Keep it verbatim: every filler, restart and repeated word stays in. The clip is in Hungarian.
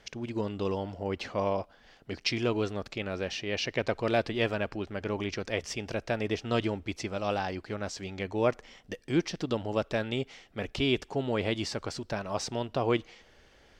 És úgy gondolom, hogy ha még csillagoznod kéne az esélyeseket, akkor lehet, hogy Evenepoelt meg Roglicot egy szintre tennéd, és nagyon picivel alájuk Jonas Vingegaard, de őt se tudom hova tenni, mert két komoly hegyi szakasz után azt mondta, hogy